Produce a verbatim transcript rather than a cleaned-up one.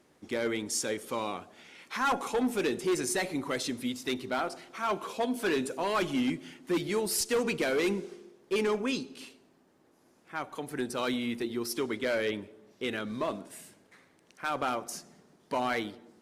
going so far. How confident, here's a second question for you to think about, how confident are you that you'll still be going in a week? How confident are you that you'll still be going in a month? How about by